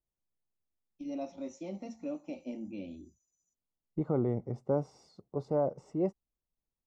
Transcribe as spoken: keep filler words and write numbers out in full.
Y de las recientes, creo que Endgame. Híjole, estás, o sea, sí es